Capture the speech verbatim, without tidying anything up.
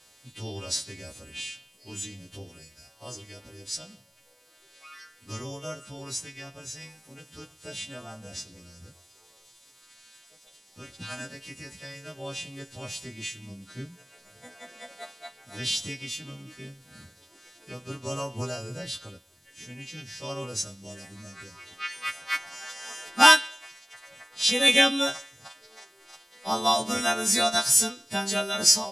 to'g'risida gapirish, o'zingni to'g'raydi. Hozir gapiryapsan. Birovlar to'g'risida gapirsang, uni to'rtta shinavandasi bo'ladi. Bir panada ketayotganingda boshingga tosh tegishi mumkin. G'ish tegishi mumkin. Yo bir balo bo'ladi-da ish qilib. Shuning uchun hushyor bo'lasan bola bunaqa. Ha! Shinaganmi? Alloh umrlarini ziyoda qilsin, tan jonlari sog'.